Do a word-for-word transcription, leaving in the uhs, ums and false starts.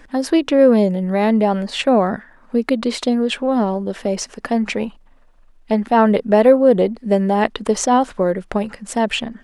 As we drew in and ran down the shore, we could distinguish well the face of the country, and found it better wooded than that to the southward of Point Conception.